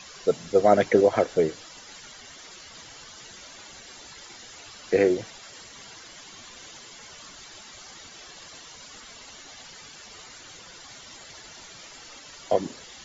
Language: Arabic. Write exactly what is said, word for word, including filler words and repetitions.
ده, ده معنى الكذبة حرفيا. ايه هي؟ أم